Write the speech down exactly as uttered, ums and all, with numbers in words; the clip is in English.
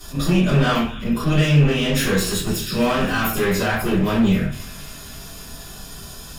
Complete amount, including the interest, is withdrawn after exactly one year.